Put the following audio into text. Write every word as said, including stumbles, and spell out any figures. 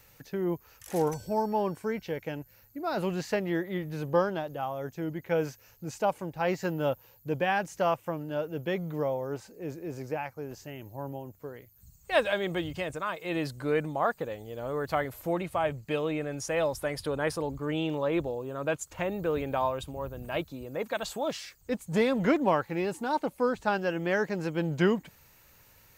two for hormone-free chicken, you might as well just send your, you just burn that dollar or two, because the stuff from Tyson, the, the bad stuff from the, the big growers is, is exactly the same, hormone-free. Yeah, I mean, but you can't deny it is good marketing. You know, we're talking forty-five billion dollars in sales thanks to a nice little green label. You know, that's ten billion dollars more than Nike, and they've got a swoosh. It's damn good marketing. It's not the first time that Americans have been duped.